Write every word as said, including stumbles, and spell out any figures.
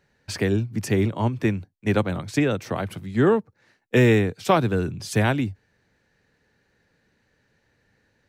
skal vi tale om den netop annoncerede Tribes of Europe. Øh, så har det været en særlig